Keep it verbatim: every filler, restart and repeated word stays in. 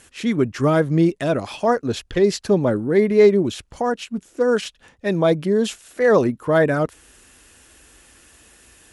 She would drive me at a heartless pace till my radiator was parched with thirst and my gears fairly cried out